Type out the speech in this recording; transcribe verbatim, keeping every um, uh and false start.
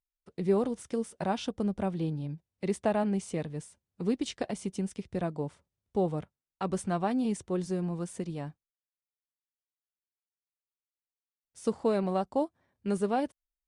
WorldSkills Russia по направлениям: ресторанный сервис, выпечка осетинских пирогов, повар, обоснование используемого сырья. Сухое молоко называют